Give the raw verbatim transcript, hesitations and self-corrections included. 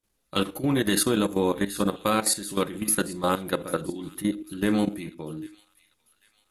Alcuni dei suoi lavori sono apparsi sulla rivista di manga per adulti "Lemon People".